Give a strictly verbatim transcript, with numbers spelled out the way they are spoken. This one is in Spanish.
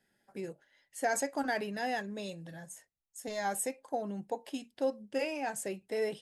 rápido. Se hace con harina de almendras, se hace con un poquito de aceite de